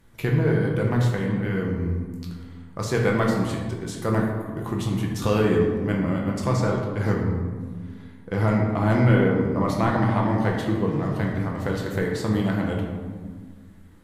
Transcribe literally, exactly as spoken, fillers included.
Kæmpe Danmarks fan. Øh, og ser Danmark som sit, godt nok kun som sit tredje hjem, men, men trods alt. Øh, han, og han, øh, når man snakker med ham omkring slutrunden, omkring det her med falske fans, så mener han, at